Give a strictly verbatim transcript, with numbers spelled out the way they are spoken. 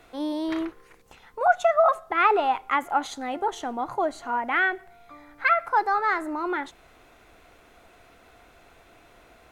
این مورچه گفت بله، از آشنایی با شما خوشحالم. هر کدام از ما مش...